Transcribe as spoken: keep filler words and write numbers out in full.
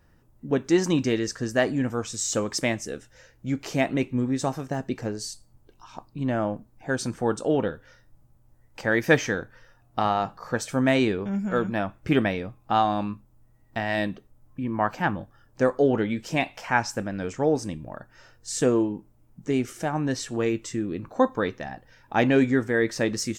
What Disney did is, because that universe is so expansive, you can't make movies off of that because, you know, Harrison Ford's older. Carrie Fisher, uh, Christopher Mayhew, mm-hmm. or no, Peter Mayhew, um, and Mark Hamill. They're older. You can't cast them in those roles anymore. So they found this way to incorporate that. I know you're very excited to see